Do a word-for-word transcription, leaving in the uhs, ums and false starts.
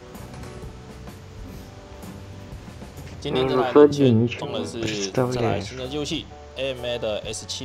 今天这台零件用的是这台新的旧器 A M A 的 S 七